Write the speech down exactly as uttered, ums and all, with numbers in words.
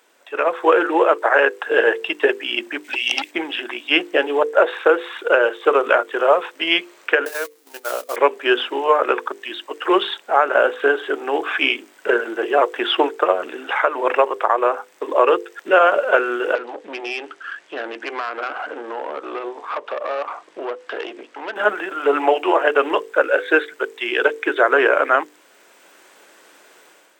الاعتراف وله أبعاد كتابية بيبلية إنجيلية، يعني وتأسس سر الاعتراف بكلام من الرب يسوع للقديس بطرس على أساس أنه في يعطي سلطة للحل والربط على الأرض للمؤمنين، يعني بمعنى أنه الخطأ والتائبين. ومن هالموضوع هذا النقطة الأساس اللي بدي أركز عليها أنا